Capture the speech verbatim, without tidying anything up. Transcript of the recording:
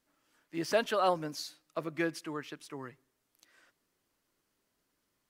The essential elements of a good stewardship story.